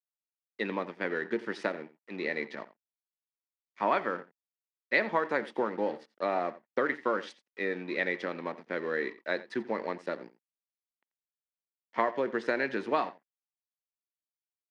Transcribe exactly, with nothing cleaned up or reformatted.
in the month of February, good for seventh in the N H L. However, they have a hard time scoring goals. Uh, thirty-first in the N H L in the month of February at two point one seven. Power play percentage as well.